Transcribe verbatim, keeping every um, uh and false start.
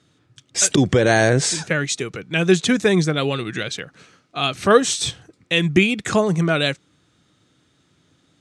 Stupid uh, ass. Very stupid. Now, there's two things that I want to address here. Uh, first, Embiid calling him out after